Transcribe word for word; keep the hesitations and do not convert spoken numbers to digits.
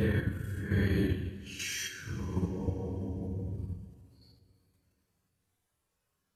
individual.